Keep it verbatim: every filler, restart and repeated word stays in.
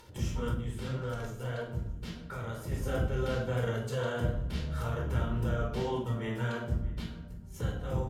Düşman yüzünüzden qara sezadilar daraja. Har damda bo'ldi menan